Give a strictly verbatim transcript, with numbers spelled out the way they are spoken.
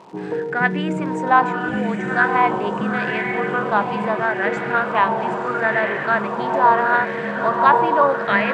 काफ़ी सिलसिला शुरू हो चुका है, लेकिन एयरपोर्ट पर काफ़ी ज़्यादा रश था, फैमिलीज़ को ज़्यादा रुका नहीं जा रहा और काफ़ी लोग आए